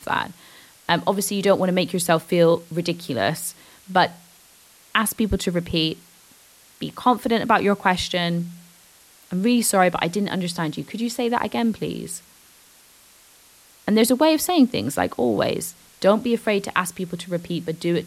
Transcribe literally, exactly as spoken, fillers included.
that. Um, obviously, you don't want to make yourself feel ridiculous, but ask people to repeat. Be confident about your question. I'm really sorry, but I didn't understand you. Could you say that again, please? And there's a way of saying things like always. Don't be afraid to ask people to repeat, but do it